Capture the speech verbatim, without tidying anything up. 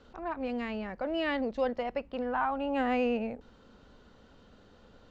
ต้องทำยังไงอ่ะก็เนี่ยถึงชวนเจ๊ไปกินเหล้านี่ไง